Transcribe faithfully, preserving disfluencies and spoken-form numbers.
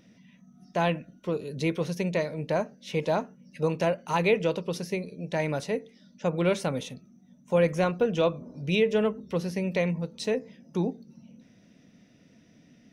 তার যে প্রসেসিং টাইমটা সেটা এবং তার আগের যত প্রসেসিং টাইম আছে সবগুলোর summation. For example job B এর জন্য প্রসেসিং টাইম হচ্ছে টু,